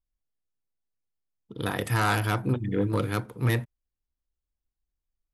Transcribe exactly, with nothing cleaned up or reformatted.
หลายทางครับเหนื่อยไปหมดครับแม้